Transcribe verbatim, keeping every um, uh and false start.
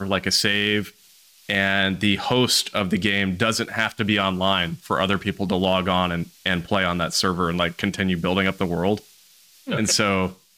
like a save, and the host of the game doesn't have to be online for other people to log on and, and play on that server and like continue building up the world. Okay. And so